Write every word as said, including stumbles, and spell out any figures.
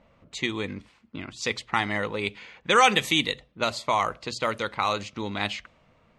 two and you know six primarily. They're undefeated thus far to start their college dual match